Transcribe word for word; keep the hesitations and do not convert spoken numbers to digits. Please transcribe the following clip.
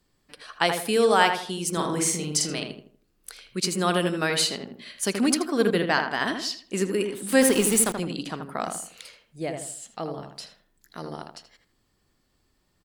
I feel like he's not listening to me, which is not an emotion. So can we talk a little bit about that? Is it, firstly, is this something that you come across? Yes, a lot, a lot.